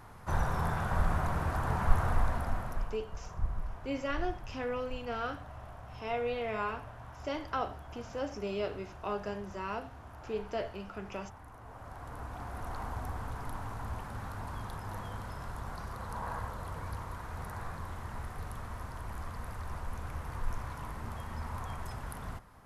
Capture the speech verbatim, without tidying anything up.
Designer Carolina Herrera sent out pieces layered with organza printed in contrast.